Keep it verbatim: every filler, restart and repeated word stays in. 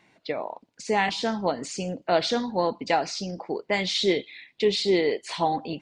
就虽然生活很辛呃生活比较辛苦，但是就是从一